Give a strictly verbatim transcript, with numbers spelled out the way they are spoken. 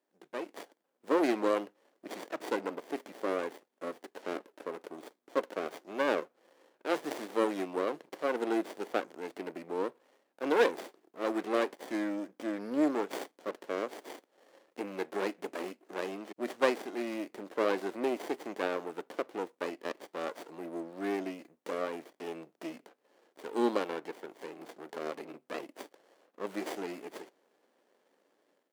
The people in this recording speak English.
Debate, Volume one, which is episode number fifty-five of the Clerk Chronicles podcast. Now, as this is Volume one, it kind of alludes to the fact that there's going to be more, and there is. I would like to do numerous podcasts in the Great Debate range, which basically comprises me sitting down with a couple of debate experts, and we will really dive in deep to all manner of different things regarding debate. Obviously, it's a